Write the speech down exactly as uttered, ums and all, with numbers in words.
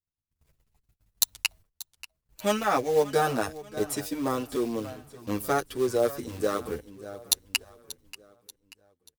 Hɔn a wɔwɔ Ghana atifi mantam mu no mfa towdze afi ndze agor.